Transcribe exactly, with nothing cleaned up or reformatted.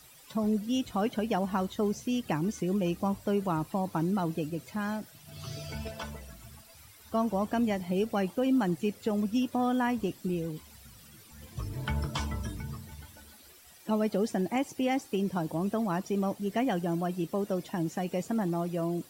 同意採取有效措施減少美國對華貨品貿易逆差。剛果今日起為居民接種伊波拉疫苗。各位早晨 ，S B S 電台廣東話節目，而家由楊慧儀報道詳細嘅新聞內容。